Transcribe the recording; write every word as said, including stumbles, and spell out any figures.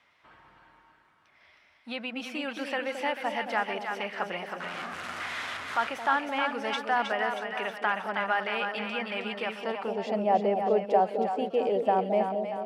ये BBC Urdu service है। फरहद जावेद से खबरें खबरें पाकिस्तान में गुज़श्ता बरस गिरफ्तार होने वाले इंडियन नेवी के अफसर कुलभूषण यादव को जासूसी के इल्ज़ाम में